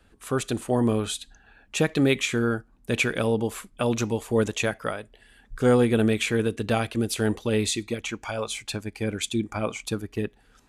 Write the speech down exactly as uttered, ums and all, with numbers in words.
first and foremost, check to make sure that you're eligible eligible for the check ride. Clearly going to make sure that the documents are in place. You've got your pilot certificate or student pilot certificate